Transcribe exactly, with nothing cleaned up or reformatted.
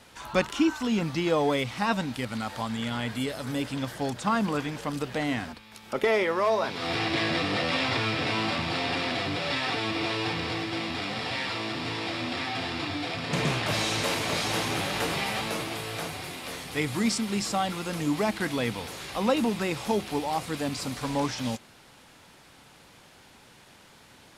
But Keith Lee and D O A haven't given up on the idea of making a full-time living from the band. Okay, you're rolling. They've recently signed with a new record label, a label they hope will offer them some promotional